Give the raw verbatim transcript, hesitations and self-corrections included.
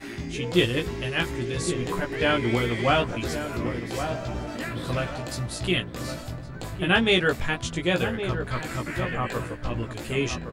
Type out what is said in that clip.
She did it, and after this we crept down to where the wild beasts were and collected some skins. And I made her patch together a cup, cup, cup, cup, copper for public occasion.